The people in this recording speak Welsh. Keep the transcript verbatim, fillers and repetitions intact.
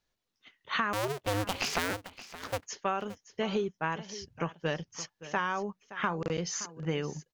Rhawn Ungellog, Chwitffordd Deheubarth, Robert, Llaw Hawys, Dduw.